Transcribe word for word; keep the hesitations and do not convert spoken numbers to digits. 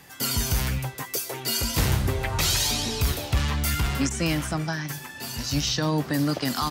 You seeing somebody? 'Cause you sure been looking all